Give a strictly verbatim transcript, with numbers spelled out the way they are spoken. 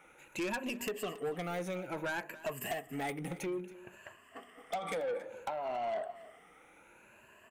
Do you have any tips on organizing a rack of that magnitude? Okay, uh...